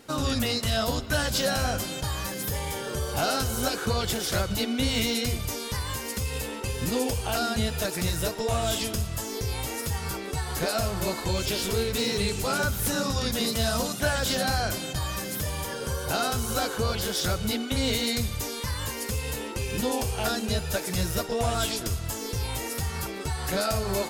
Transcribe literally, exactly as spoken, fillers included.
Целуй меня, удача, а захочешь обними. Ну, а не так не заплачу. Кого хочешь выбери, поцелуй меня, удача, а захочешь обними. Ну, а не так не заплачу. Кого